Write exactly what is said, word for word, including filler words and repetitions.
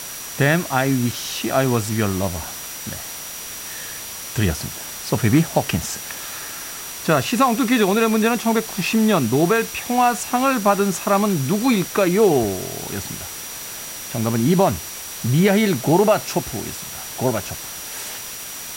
Damn, I wish I was your lover. 네, 들으셨습니다. 소피 B. 호킨스. 자, 시사 엉뚱 퀴즈. 오늘의 문제는 천구백구십 년 노벨 평화상을 받은 사람은 누구일까요? 였습니다. 정답은 이 번 미하일 고르바초프였습니다. 고르바초프.